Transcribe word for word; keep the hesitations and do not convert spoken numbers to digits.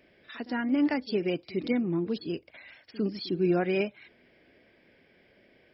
하장 nenga chewe tuden mangbushi sungzi shigu yore